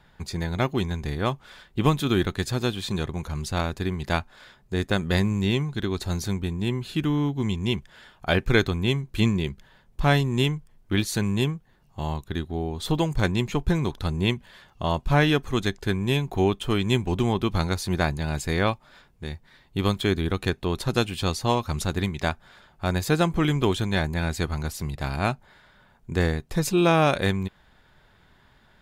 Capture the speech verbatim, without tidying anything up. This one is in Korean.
진행을 하고 있는데요. 이번 주도 이렇게 찾아주신 여러분 감사드립니다. 네, 일단 맨님, 그리고 전승빈님, 히루구미님, 알프레도님, 빈님, 파인님, 윌슨님, 어, 그리고 소동파님, 쇼팽녹터님, 어, 파이어 프로젝트님, 고초이님 모두 모두 반갑습니다. 안녕하세요. 네, 이번 주에도 이렇게 또 찾아주셔서 감사드립니다. 아, 네, 세잔폴님도 오셨네요. 안녕하세요. 반갑습니다. 네, 테슬라 M님.